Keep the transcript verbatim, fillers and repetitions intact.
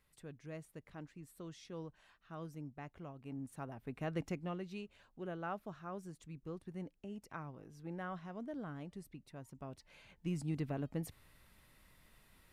to address the country's social housing backlog in South Africa. The technology will allow for houses to be built within eight hours. We now have on the line to speak to us about these new developments